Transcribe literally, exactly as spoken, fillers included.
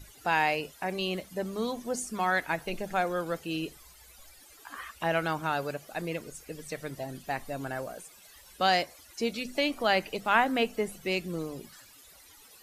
by, I mean, the move was smart. I think if I were a rookie, I don't know how I would have, I mean, it was, it was different then, back then when I was. But did you think, like, if I make this big move,